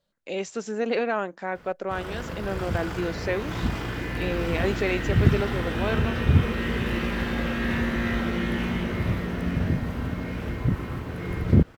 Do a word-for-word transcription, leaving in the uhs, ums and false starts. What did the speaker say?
Estos se celebraban cada cuatro años en honor al dios Zeus, eh, a diferencia pues de los juegos modernos.